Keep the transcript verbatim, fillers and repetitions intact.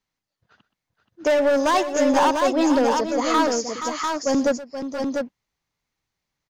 There were lights in the upper windows of the houses when the when the